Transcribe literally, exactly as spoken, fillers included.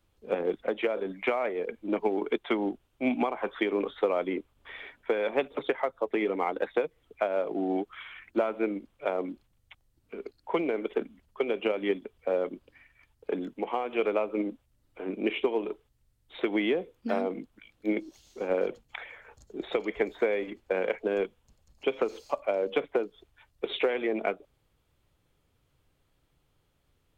الأجيال الجاية أنه أنتم ما راح تصيرون أستراليين. فهل تصريحات خطيرة مع الأسف، آه ولازم آه كنا مثل كنا جالية آه المهاجرة لازم نشتغل سوية. نعم. آه so we can say آه إحنا just as uh, just as Australian as